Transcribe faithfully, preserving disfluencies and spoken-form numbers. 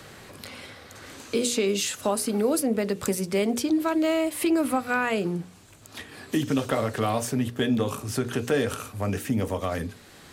Ich ich Francinosen bei der Präsidentin von der Fingerverein. Ich bin doch Cara Klaassen, ich bin doch Sekretär von der Fingerverein.